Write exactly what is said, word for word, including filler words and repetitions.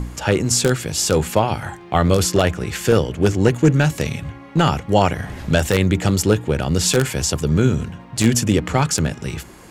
Titan's surface so far are most likely filled with liquid methane, not water. Methane becomes liquid on the surface of the moon due to the approximately